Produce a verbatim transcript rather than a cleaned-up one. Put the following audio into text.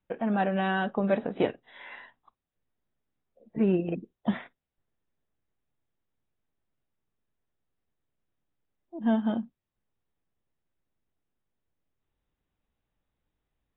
armar una conversación. Sí, ajá,